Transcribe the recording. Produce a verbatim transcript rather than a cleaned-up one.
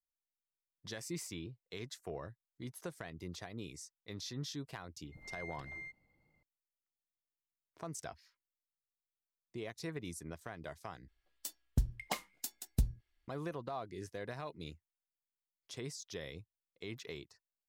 Jessie C., age four, reads The Friend in Chinese in Hsinchu County, Taiwan. Fun stuff. The activities in The Friend are fun. My little dog is there to help me. Chase J., age eight,